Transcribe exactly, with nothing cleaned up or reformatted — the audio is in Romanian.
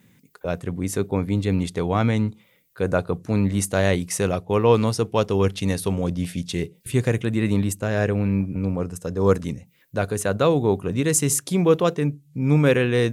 Că a trebuit să convingem niște oameni că dacă pun lista aia Excel acolo, nu o să poată oricine să o modifice. Fiecare clădire din lista aia are un număr de ăsta de ordine. Dacă se adaugă o clădire, se schimbă toate numerele